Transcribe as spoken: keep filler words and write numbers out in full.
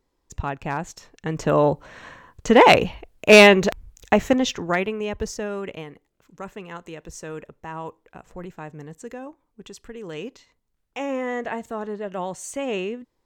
podcast until today. And I finished writing the episode and roughing out the episode about uh, forty-five minutes ago, which is pretty late. And I thought it had all saved.